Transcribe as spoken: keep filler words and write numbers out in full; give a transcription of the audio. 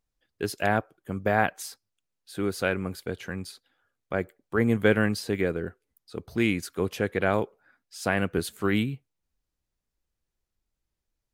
This app combats suicide amongst veterans by bringing veterans together. So please go check it out. Sign up is free.